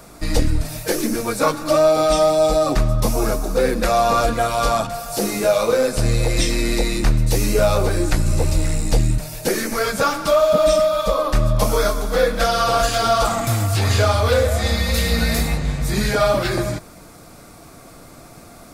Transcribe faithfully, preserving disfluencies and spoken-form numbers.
Eti mimi mwenzako mambo ya kupendana siyawezi, siyawezi. Eti mwenzako mambo ya kupendana siyawezi, siyawezi.